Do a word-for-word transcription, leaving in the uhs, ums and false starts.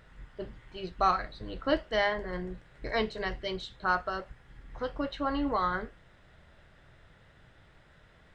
the, these bars. And you click that, and then your internet thing should pop up. Click which one you want.